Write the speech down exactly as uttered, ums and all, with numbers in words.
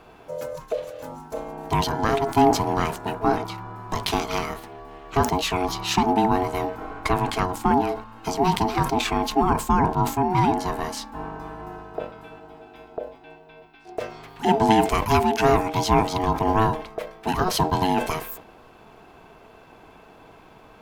There's a lot of things in life we want, but can't have. Health insurance shouldn't be one of them. Cover California is making health insurance more affordable for millions of us. We believe that every driver deserves an open road. We also believe that